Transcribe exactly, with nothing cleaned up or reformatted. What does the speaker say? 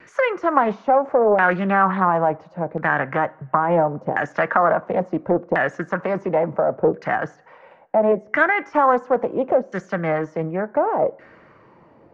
Listening to my show for a while, you know how I like to talk about a gut biome test. I call it a fancy poop test. It's a fancy name for a poop test. And it's going to tell us what the ecosystem is in your gut.